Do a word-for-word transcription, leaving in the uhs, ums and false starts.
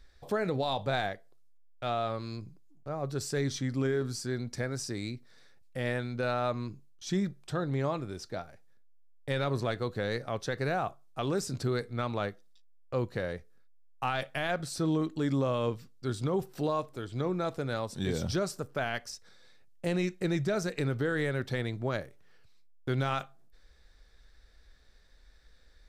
A friend a while back, um, well, I'll just say she lives in Tennessee, and um, she turned me on to this guy. And I was like, okay, I'll check it out. I listened to it, and I'm like, okay. I absolutely love, there's no fluff, there's no nothing else. Yeah. It's just the facts. And he and he does it in a very entertaining way. They're not